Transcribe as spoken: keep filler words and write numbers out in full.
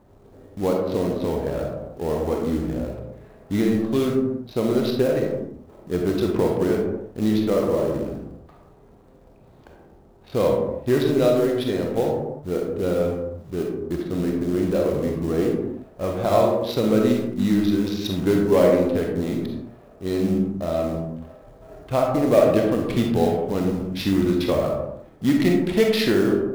what so-and-so had or what you had. You can include some of the setting if it's appropriate, and you start writing it. So here's another example that, uh, that if somebody can read, that would be great, of how somebody uses some good writing techniques in um, talking about different people when she was a child. You can picture